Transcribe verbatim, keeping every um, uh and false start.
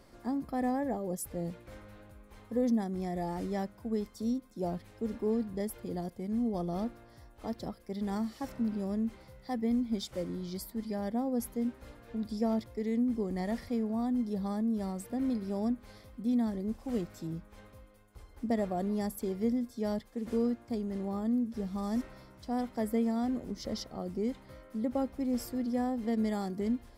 انقره راوسته. روجنامیا رعایا کویتی دیار کرگو دست هلاتن ولات قاچاق کرنا هفت میلیون هبن هشبری جی سوریا راوستن و دیار کرن بو نرخیوان گیهان یازده میلیون دینارن کویتی. بروانیا سیویل دیار کرگو تیمنوان گیهان چار قزیان و شش آگر لباکوری سوریا و مراندن